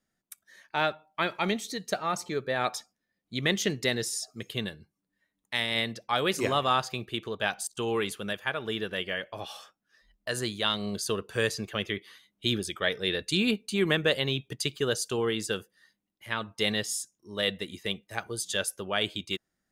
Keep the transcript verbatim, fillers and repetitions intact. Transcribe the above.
Uh, I, I'm interested to ask you about, you mentioned Dennis McKinnon, and I always yeah. love asking people about stories when they've had a leader. They go, oh, as a young sort of person coming through, he was a great leader. Do you do you remember any particular stories of how Dennis led that you think that was just the way he did